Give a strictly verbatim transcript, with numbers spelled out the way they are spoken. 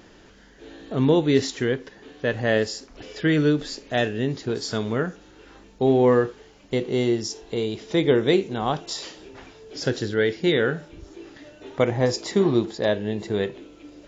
a Mobius strip that has three loops added into it somewhere, or it is a figure of eight knot, such as right here, but it has two loops added into it.